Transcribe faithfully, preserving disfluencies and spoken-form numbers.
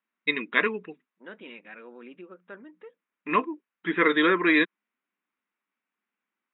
Tiene un cargo, po. ¿No tiene cargo político actualmente? No, po. Si se retiró de Providencia.